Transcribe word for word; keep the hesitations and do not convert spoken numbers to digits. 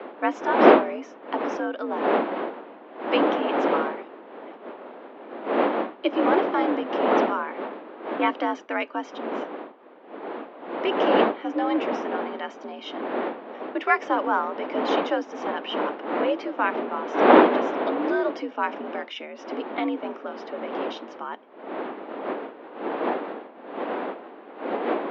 Rest Stop Stories, Episode eleven. Big Kate's Bar. If you want to find Big Kate's Bar, you have to ask the right questions. Big Kate has no interest in owning a destination, which works out well because she chose to set up shop way too far from Boston and just a little too far from the Berkshires to be anything close to a vacation spot.